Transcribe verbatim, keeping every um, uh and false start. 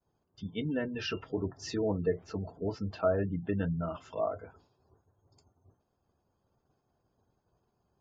Die inländische Produktion deckt zum großen Teil die Binnennachfrage.